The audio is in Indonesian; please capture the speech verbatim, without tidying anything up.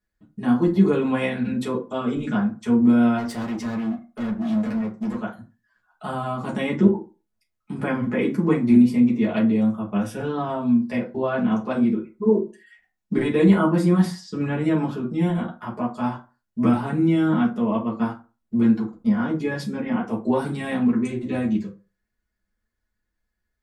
Nah, aku juga lumayan co eee, ini kan, coba cari-cari, eee, di internet gitu kan. Eee, katanya tuh pempek itu banyak jenisnya gitu ya, ada yang kapal selam, tekwan, apa gitu. Itu bedanya apa sih, Mas, sebenarnya? Maksudnya apakah bahannya atau apakah bentuknya aja sebenarnya atau kuahnya yang berbeda gitu?